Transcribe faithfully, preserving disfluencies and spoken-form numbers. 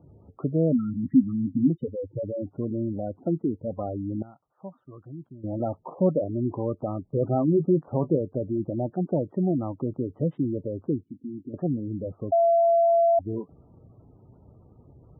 그대는 미미미처럼 저런 라 선택해 봐이나 Volkswagen la code and go down the community told that we can compare to now go to testing the J C B in the